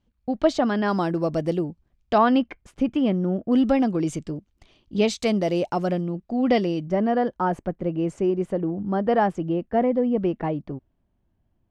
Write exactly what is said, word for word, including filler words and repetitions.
ಉಪಶಮನ ಮಾಡುವ ಬದಲು ಟಾನಿಕ್ ಸ್ಥಿತಿಯನ್ನು ಉಲ್ಬಣಗೊಳಿಸಿತು, ಎಷ್ಟೆಂದರೆ ಅವರನ್ನು ಕೂಡಲೇ ಜನರಲ್ ಆಸ್ಪತ್ರೆಗೆ ಸೇರಿಸಲು ಮದರಾಸಿಗೆ ಕರೆದೊಯ್ಯಬೇಕಾಯಿತು.